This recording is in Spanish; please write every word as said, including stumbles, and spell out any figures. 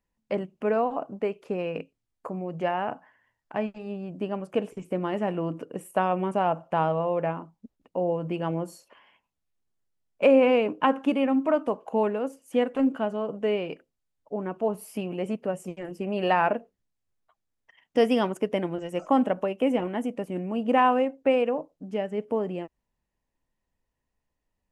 el pro de que como ya hay, digamos que el sistema de salud está más adaptado ahora, o digamos, eh, adquirieron protocolos, ¿cierto? En caso de una posible situación similar. Entonces, digamos que tenemos ese contra. Puede que sea una situación muy grave, pero ya se podría